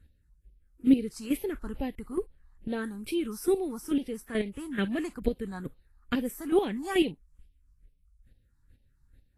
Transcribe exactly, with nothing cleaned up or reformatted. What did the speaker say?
మీరు చేసిన పొరపాటుకు నా నుంచి రుసుము వసూలు చేస్తారంటే నమ్మలేకపోతున్నాను. అదసలు అన్యాయం.